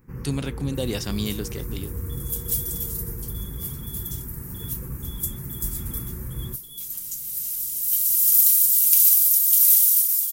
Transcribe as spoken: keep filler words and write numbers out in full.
tú me recomendarías a mí de los que has leído?